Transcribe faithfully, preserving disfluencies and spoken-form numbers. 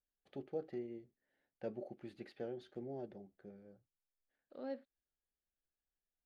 Surtout toi, tu as beaucoup plus d'expérience que moi, donc euh, Ouais,